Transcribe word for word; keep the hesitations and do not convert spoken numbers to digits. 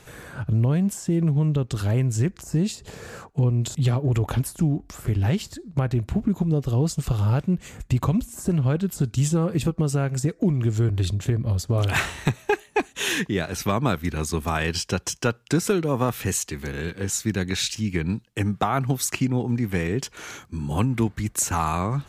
neunzehnhundertdreiundsiebzig. Und ja, Odo, kannst du vielleicht mal dem Publikum da draußen verraten, wie kommt es denn heute zu dieser, ich würde mal sagen, sehr ungewöhnlichen Filmauswahl? Ja, es war mal wieder soweit. Das, das Düsseldorfer Festival ist wieder gestiegen. Im Bahnhofskino um die Welt. Mondo Bizarre